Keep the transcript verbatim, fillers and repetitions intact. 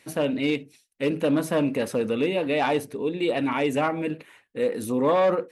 مثلا ايه، انت مثلا كصيدليه جاي عايز تقول لي انا عايز اعمل آه، زرار